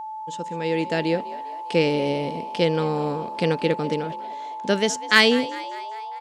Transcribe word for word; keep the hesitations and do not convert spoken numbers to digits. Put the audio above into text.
un socio mayoritario que, que, no, que no quiere continuar. Entonces, ahí